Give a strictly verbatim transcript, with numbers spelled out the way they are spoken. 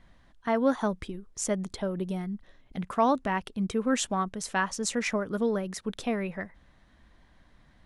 "I will help you," said the toad again, and crawled back into her swamp as fast as her short little legs would carry her.